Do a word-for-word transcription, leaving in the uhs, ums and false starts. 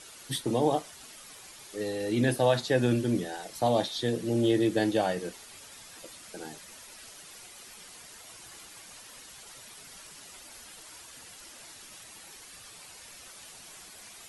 Yapmıştım ama e, yine savaşçıya döndüm ya. Savaşçının yeri bence ayrı. Gerçekten ayrı.